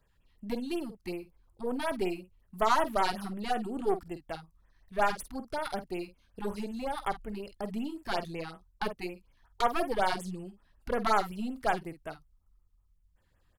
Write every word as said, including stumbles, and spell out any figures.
ਦਿੱਲੀ ਉੱਤੇ ਉਨ੍ਹਾਂ ਦੇ ਵਾਰ-ਵਾਰ ਹਮਲਿਆਂ ਨੂੰ ਰੋਕ ਦਿੱਤਾ, ਰਾਜਪੂਤਾਂ ਅਤੇ ਰੋਹਿਲਿਆਂ ਆਪਣੇ ਅਧੀਨ ਕਰ ਲਿਆ ਅਤੇ ਅਵਧ ਰਾਜ ਨੂੰ ਪ੍ਰਭਾਵਹੀਣ ਕਰ ਦਿੱਤਾ।